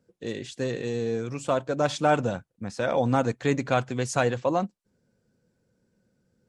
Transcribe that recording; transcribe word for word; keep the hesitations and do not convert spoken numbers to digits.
e, işte e, Rus arkadaşlar da mesela onlar da kredi kartı vesaire falan